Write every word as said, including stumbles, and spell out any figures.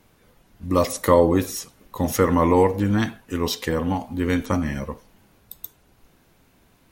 Blazkowicz conferma l'ordine e lo schermo diventa nero.